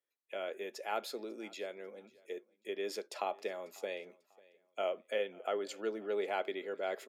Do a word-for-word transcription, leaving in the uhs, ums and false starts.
Uh, it's absolutely genuine. It it is a top-down thing. Um, and I was really, really happy to hear back